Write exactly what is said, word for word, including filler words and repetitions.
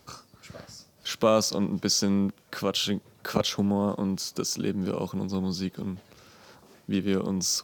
Spaß. Spaß und ein bisschen Quatsch, Quatschhumor und das leben wir auch in unserer Musik und wie wir uns